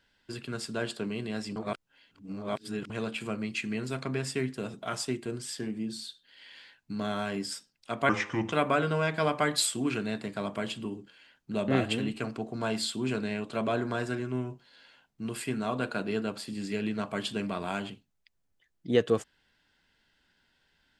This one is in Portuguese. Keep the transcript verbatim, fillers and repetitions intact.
aqui na cidade também, né? As empresas relativamente menos, eu acabei aceitando, aceitando esse serviço. Mas a parte do trabalho não é aquela parte suja, né? Tem aquela parte do, do abate ali Uhum. que é um pouco mais suja, né? Eu trabalho mais ali no, no final da cadeia, dá pra se dizer, ali na parte da embalagem. E a tua